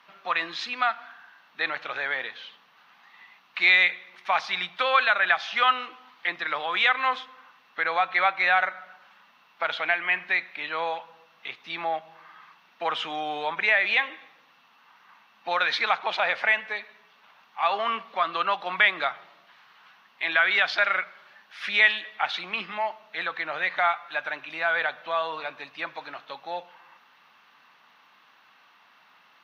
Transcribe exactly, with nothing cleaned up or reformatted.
por encima de nuestros deberes, que facilitó la relación entre los gobiernos, pero va, que va a quedar personalmente, que yo estimo por su hombría de bien, por decir las cosas de frente, aun cuando no convenga. En la vida ser fiel a sí mismo es lo que nos deja la tranquilidad de haber actuado durante el tiempo que nos tocó